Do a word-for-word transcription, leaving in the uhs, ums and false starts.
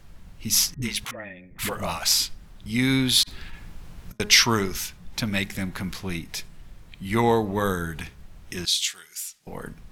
He's, he's praying for us. Use the truth to make them complete. Your word is truth, Lord.